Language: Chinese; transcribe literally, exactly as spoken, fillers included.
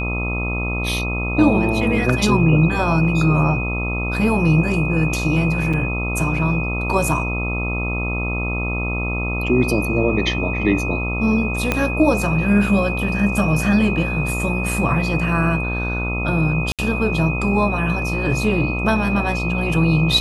就我们这边很有名的那个很有名的一个体验就是早上过早。就是早餐在外面吃吗？是这意思吗？嗯，其实它过早就是说，就是它早餐类别很丰富，而且它嗯、呃吃的会比较多嘛，然后其实就慢慢慢慢形成了一种饮食。